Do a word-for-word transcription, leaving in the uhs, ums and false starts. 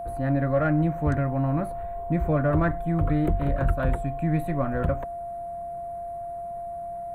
यहाँनिर गएर new folder बनाउनुस् new फोल्डरमा क्युबेएसआई QBasic भनेर एउटा